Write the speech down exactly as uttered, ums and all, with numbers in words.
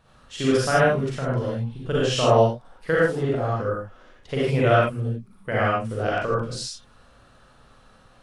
She was silently trembling. He put a shawl carefully about her, taking it up from the ground for that purpose.